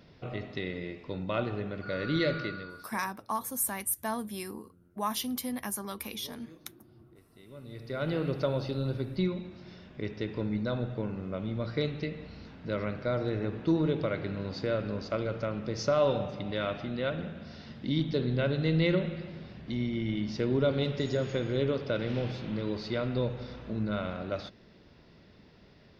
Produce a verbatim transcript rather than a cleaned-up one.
este, con vales de mercadería que negocian. Crabb also cites Bellevue, Washington as a location. Este, bueno, y este año lo estamos haciendo en efectivo, este, combinamos con la misma gente de arrancar desde octubre para que no nos sea, no salga tan pesado a fin de, a fin de año y terminar en enero, y seguramente ya en febrero estaremos negociando una la